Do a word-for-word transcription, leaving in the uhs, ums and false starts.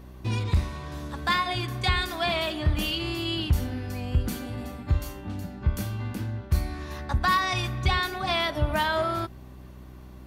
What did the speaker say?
I follow you down the way you lead me. I follow you down where the road